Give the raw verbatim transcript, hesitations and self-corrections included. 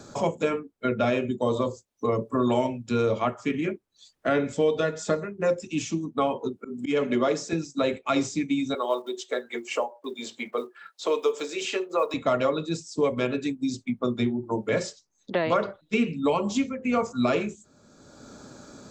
Half of them uh, die because of uh, prolonged uh, heart failure. And for that sudden death issue, now we have devices like I C Ds and all, which can give shock to these people. So the physicians or the cardiologists who are managing these people, they would know best. Right. But the longevity of life